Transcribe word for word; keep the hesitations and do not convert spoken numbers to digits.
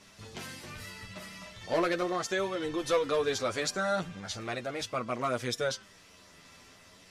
Hola, què tal, com esteu? Benvinguts al Gaudeix la Festa, una setmaneta més per parlar de festes